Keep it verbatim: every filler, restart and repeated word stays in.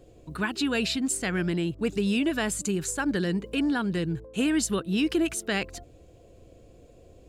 Graduation ceremony with the University of Sunderland in London. Here is what you can expect